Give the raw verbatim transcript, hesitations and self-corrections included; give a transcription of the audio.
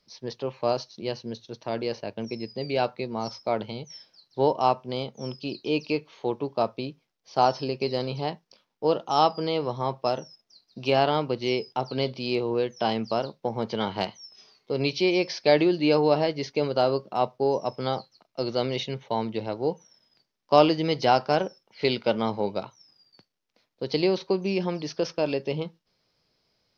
Semester first या semester third या second के जितने भी आपके मार्क्स कार्ड हैं वो आपने उनकी एक एक फ़ोटो कापी साथ लेके जानी है और आपने वहाँ पर ग्यारह बजे अपने दिए हुए टाइम पर पहुँचना है। तो नीचे एक स्केड्यूल दिया हुआ है जिसके मुताबिक आपको अपना एग्ज़ामिनेशन फॉर्म जो है वो कॉलेज में जाकर फिल करना होगा। तो चलिए उसको भी हम डिस्कस कर लेते हैं।